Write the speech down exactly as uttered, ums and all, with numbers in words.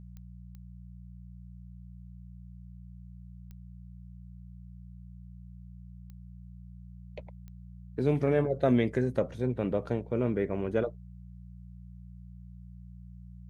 Es un problema también que se está presentando acá en Colombia, digamos, ya la...